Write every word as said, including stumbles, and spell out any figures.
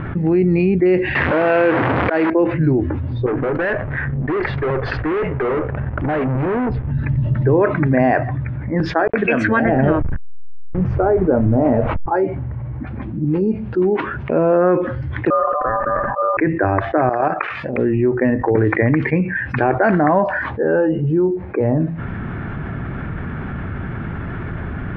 we need a uh, type of loop. So for that, this dot state dot my new dot map. Inside the it's map, inside the map, I need to uh, get data. Uh, you can call it anything. Data now. Uh, you can